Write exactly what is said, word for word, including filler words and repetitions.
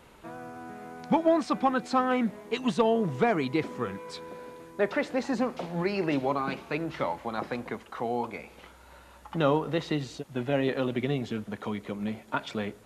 But once upon a time, it was all very different. Now, Chris, this isn't really what I think of when I think of Corgi. No, this is the very early beginnings of the Corgi Company. Actually,